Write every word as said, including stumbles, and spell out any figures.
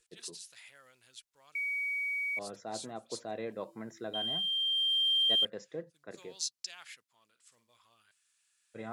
के थ्रू। और साथ में आपको सारे डॉक्यूमेंट्स लगाने हैं टेस्टेड करके। और यहाँ